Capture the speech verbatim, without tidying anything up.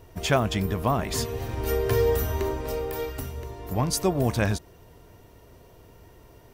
Charging device. Once the water has